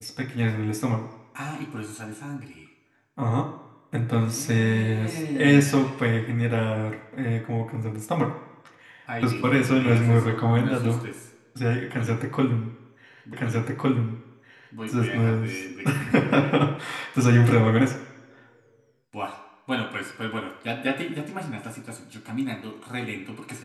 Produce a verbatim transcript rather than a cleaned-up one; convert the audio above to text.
pequeñas en el estómago. Ah, y por eso sale sangre. Ajá. Entonces, Eh. eso puede generar eh, como cáncer de estómago. Entonces, por Ay, eso no es muy gracias, no me recomendado. asustes. O sea, cáncer de colon. Voy, Cáncer de colon. voy, voy a Entonces, dejar no de, es. de comer. Entonces, hay un problema con eso. Buah. Bueno, pues, pues bueno, ya, ya te, ya te imaginas la situación. Yo caminando re lento porque